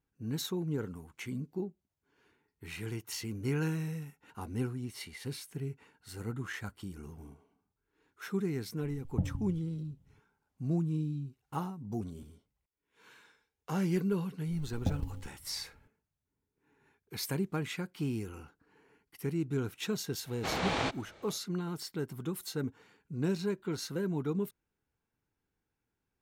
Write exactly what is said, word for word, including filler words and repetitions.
nesouměrnou činku žili tři milé a milující sestry z rodu Šakílů. Všude je znali jako Čchuní, Muní a Buní. A jednoho dne jim zemřel otec. Starý pan Šakíl, který byl v čase své smrti už osmnáct let vdovcem, neřekl svému domovci,